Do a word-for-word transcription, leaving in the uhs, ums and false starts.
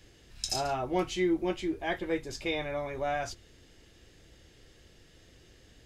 Uh, once you once you activate this can, it only lasts